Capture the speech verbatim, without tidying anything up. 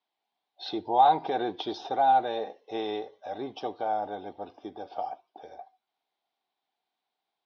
Si può anche registrare e rigiocare le partite fatte.